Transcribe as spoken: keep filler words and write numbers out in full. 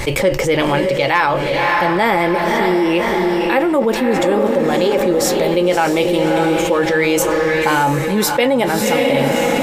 they could because they didn't want it to get out. And then he, I don't know what he was doing with the money, if he was spending it on making new forgeries. Um, he was spending it on something.